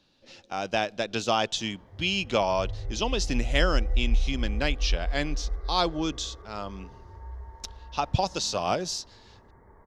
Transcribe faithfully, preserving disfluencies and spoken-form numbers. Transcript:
Uh, that, that desire to be God is almost inherent in human nature. And I would um, hypothesize